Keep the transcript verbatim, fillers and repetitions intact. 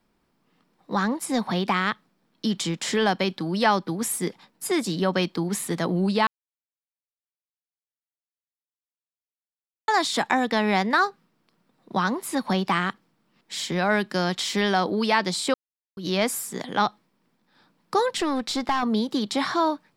王子回答：一直吃了被毒药毒死，自己又被毒死的乌鸦。了十二个人呢？王子回答：十二个吃了乌鸦的嗅也死了。公主知道谜底之后，